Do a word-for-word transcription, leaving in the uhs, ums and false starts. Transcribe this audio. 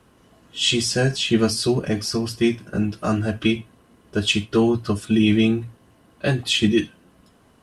She said she was so exhausted and unhappy that she thought of leaving, and she did.